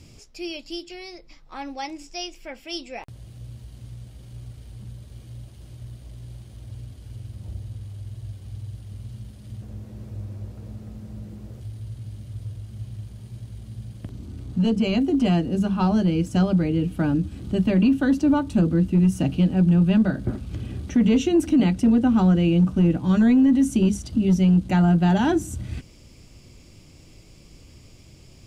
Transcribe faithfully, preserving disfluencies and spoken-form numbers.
to your teachers on Wednesdays for free dress. The Day of the Dead is a holiday celebrated from the thirty-first of October through the second of November. Traditions connected with the holiday include honoring the deceased using calaveras,